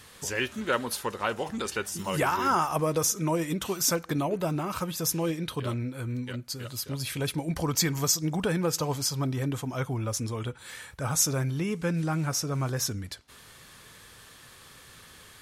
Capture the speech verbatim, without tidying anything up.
Selten, wir haben uns vor drei Wochen das letzte Mal ja, gesehen. Ja, aber das neue Intro ist halt genau danach, habe ich das neue Intro ja. dann ähm, ja, und äh, ja, das ja. muss ich vielleicht mal umproduzieren. Was ein guter Hinweis darauf ist, dass man die Hände vom Alkohol lassen sollte. Da hast du dein Leben lang, hast du da Malesse mit.